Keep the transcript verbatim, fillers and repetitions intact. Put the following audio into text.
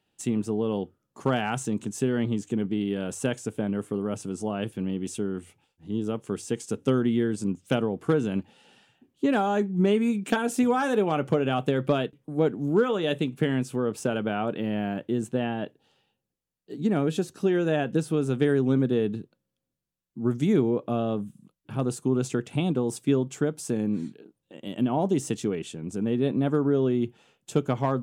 seems a little crass, and considering he's going to be a sex offender for the rest of his life and maybe serve, he's up for six to thirty years in federal prison. You know, I maybe kind of see why they didn't want to put it out there. But what really I think parents were upset about uh, is that, you know, it's just clear that this was a very limited review of how the school district handles field trips and and all these situations. And they didn't never really took a hard